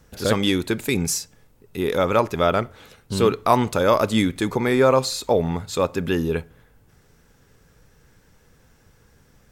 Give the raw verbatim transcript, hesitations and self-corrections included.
Eftersom YouTube finns i, överallt i världen mm. så antar jag att YouTube kommer att göras om så att det blir